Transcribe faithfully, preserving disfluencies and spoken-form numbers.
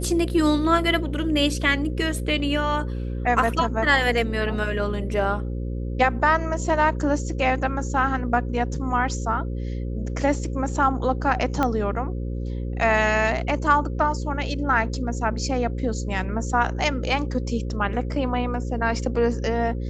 içindeki yoğunluğa göre bu durum değişkenlik gösteriyor. Evet, Asla evet. karar veremiyorum öyle olunca. Ya ben mesela klasik evde mesela hani bakliyatım varsa klasik mesela mutlaka et alıyorum. Ee, et aldıktan sonra illa ki mesela bir şey yapıyorsun yani. Mesela en, en kötü ihtimalle kıymayı mesela işte böyle e,